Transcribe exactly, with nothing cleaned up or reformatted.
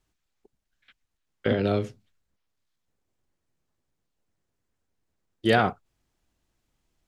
Fair enough. Yeah.